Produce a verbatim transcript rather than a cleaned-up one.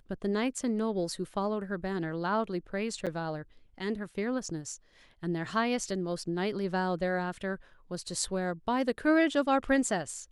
But the knights and nobles who followed her banner loudly praised her valor and her fearlessness, and their highest and most knightly vow thereafter was to swear by the courage of our princess